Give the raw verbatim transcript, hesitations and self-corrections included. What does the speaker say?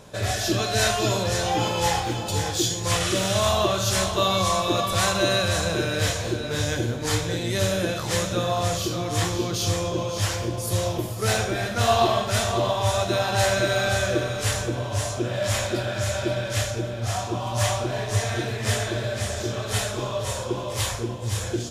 شده و چشمایاش قاطره مهمونی خدا شروع شد سفره به نام مادره